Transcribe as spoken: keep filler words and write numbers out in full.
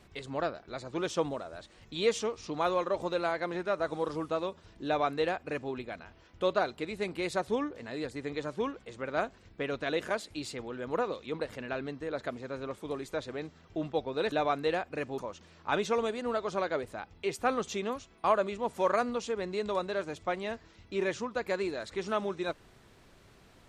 es morada, las azules son moradas. Y eso, sumado al rojo de la camiseta, da como resultado la bandera republicana. Total, que dicen que es azul, en Adidas dicen que es azul, es verdad, pero te alejas y se vuelve morado. Y hombre, generalmente las camisetas de los futbolistas se ven un poco de lejos. La bandera republicana. A mí solo me viene una cosa a la cabeza. Están los chinos ahora mismo forrándose vendiendo banderas de España y resulta que Adidas, que es una multinacional